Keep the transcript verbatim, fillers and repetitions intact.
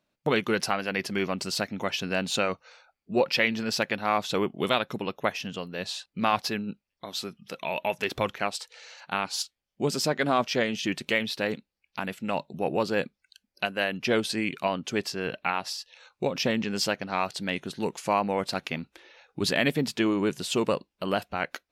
probably as good a time as any to move on to the second question then. So what changed in the second half? So we've had a couple of questions on this. Martin, also of this podcast, asked, was the second half changed due to game state? And if not, what was it? And then Josie on Twitter asks, what changed in the second half to make us look far more attacking? Was it anything to do with the sub at left back,